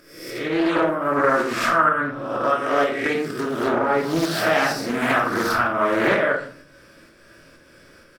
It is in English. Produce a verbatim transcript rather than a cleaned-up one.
You don't remember every turn, but like things, I move fast and have a good time while you're there.